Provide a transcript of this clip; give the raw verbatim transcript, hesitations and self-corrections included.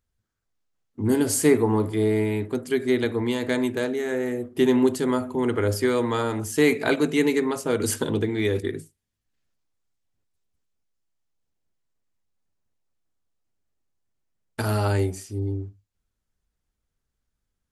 No lo sé, como que encuentro que la comida acá en Italia eh, tiene mucha más como preparación, más, no sé, algo tiene que es más sabrosa, no tengo idea de qué es. Ay, sí.